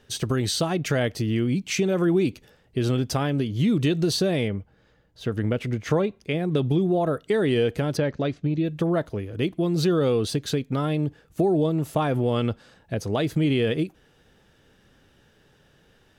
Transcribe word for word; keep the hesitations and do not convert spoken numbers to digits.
It's to bring Sidetrack to you each and every week. Isn't it time that you did the same? Serving Metro Detroit and the Blue Water area, contact Life Media directly at eight one zero, six eight nine, four one five one. That's Life Media eight